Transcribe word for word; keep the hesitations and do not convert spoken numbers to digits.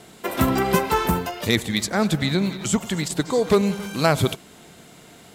Heeft u iets aan te bieden? Zoekt u iets te kopen? Laat het